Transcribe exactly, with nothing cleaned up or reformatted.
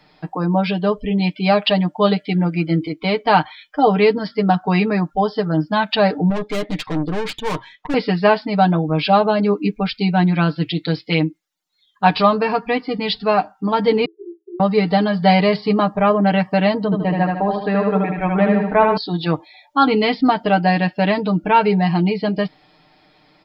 koje može doprinijeti jačanju kolektivnog identiteta kao vrijednostima koje imaju poseban značaj u multietničkom društvu koje se zasniva na uvažavanju i poštivanju različitosti. A član predsjedništva Mladen Ivanović je danas da R S ima pravo na referendum te da postoje ogromni problemi u pravosuđu, ali ne smatra da je referendum pravi mehanizam da